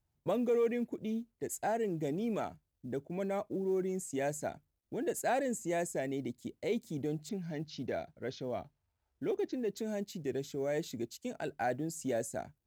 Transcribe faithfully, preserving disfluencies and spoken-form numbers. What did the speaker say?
ɓangarorin kuɗi da tsarin ganima da kuma na'urorin siyasa, wanda tsarin siyasa ne da ke aiki don cin hanci da rashawa. Lokacin da cin hanci da rashawa ya shiga cikin al'adun siyasa,